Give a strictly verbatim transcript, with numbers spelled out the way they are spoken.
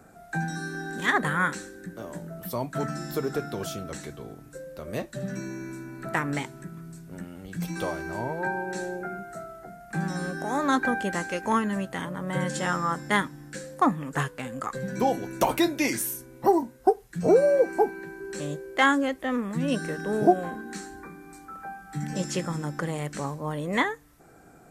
やだ。散歩連れてってほしいんだけど、ダメ？ダメ。うん、行きたいな。うん、こんな時だけこういうのみたいな名刺上がってん。この打鍵が。どうも、打鍵です。言ってあげてもいいけど、いちごのクレープおごりね。